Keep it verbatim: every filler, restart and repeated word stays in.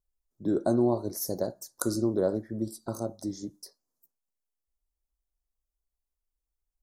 de Anouar el-Sadat, président de la République arabe d'Égypte.